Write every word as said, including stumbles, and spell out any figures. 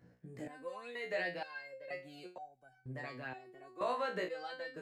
Дорогой, дорогая, дорогие оба, дорогая, дорогого довела до